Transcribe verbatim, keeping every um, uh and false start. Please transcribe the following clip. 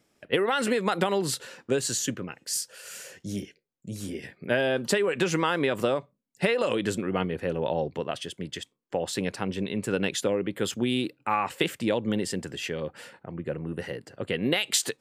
It reminds me of McDonald's versus Supermax. Yeah, yeah. Um, tell you what it does remind me of, though. Halo. It doesn't remind me of Halo at all, but that's just me just forcing a tangent into the next story because we are fifty-odd minutes into the show and we got to move ahead. Okay, next